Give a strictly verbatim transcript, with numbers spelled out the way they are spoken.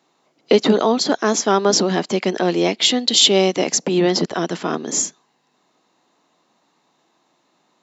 It will also ask farmers who have taken early action to share their experience with other farmers.